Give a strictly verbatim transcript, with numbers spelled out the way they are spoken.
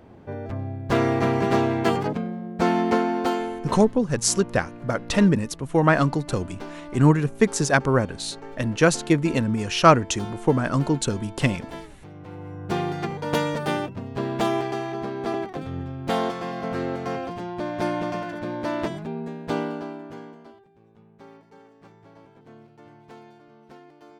The corporal had slipped out about ten minutes before my Uncle Toby in order to fix his apparatus and just give the enemy a shot or two before my Uncle Toby came.